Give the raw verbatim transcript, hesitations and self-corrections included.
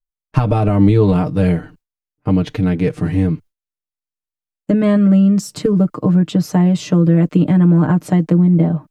How about our mule out there? How much can I get for him? The man leans to look over Josiah's shoulder at the animal outside the window.